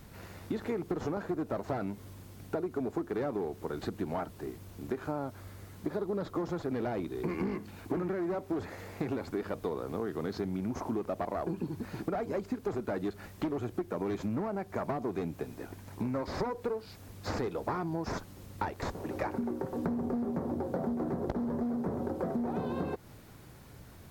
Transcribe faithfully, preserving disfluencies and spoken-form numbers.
Y es que el personaje de Tarzán, tal y como fue creado por el séptimo arte, deja, deja algunas cosas en el aire. Bueno, en realidad, pues, él las deja todas, ¿no? Y con ese minúsculo taparrabos. Bueno, hay, hay ciertos detalles que los espectadores no han acabado de entender. Nosotros se lo vamos a explicar.